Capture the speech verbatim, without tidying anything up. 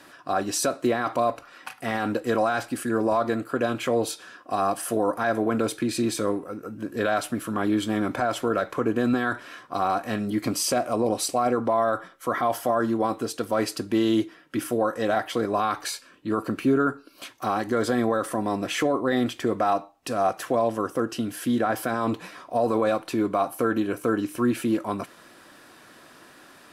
Uh, you set the app up, and it'll ask you for your login credentials. Uh, for I have a Windows P C, so it asked me for my username and password. I put it in there, uh, and you can set a little slider bar for how far you want this device to be before it actually locks your computer. Uh, it goes anywhere from on the short range to about uh, twelve or thirteen feet, I found, all the way up to about thirty to thirty-three feet on the